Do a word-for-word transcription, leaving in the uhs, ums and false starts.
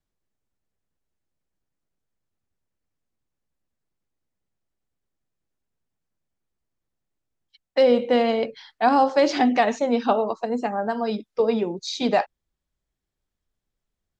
对对，然后非常感谢你和我分享了那么多有趣的